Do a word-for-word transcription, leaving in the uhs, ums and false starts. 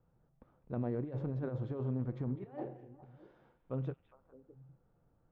La mayoría suelen ser asociados a una infección viral. Entonces,